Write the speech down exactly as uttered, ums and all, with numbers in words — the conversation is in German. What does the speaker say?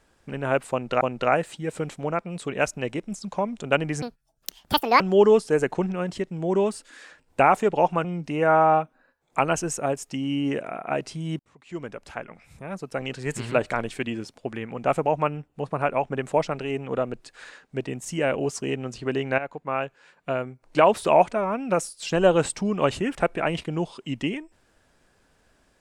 innerhalb von drei, von drei, vier, fünf Monaten zu den ersten Ergebnissen kommt und dann in diesen Test-and-Learn-Modus, sehr, sehr kundenorientierten Modus. Dafür braucht man, der anders ist als die I T-Procurement-Abteilung. Ja, sozusagen, die interessiert sich mhm. vielleicht gar nicht für dieses Problem. Und dafür braucht man, muss man halt auch mit dem Vorstand reden oder mit, mit den C I Os reden und sich überlegen, naja, guck mal, ähm, glaubst du auch daran, dass schnelleres Tun euch hilft? Habt ihr eigentlich genug Ideen?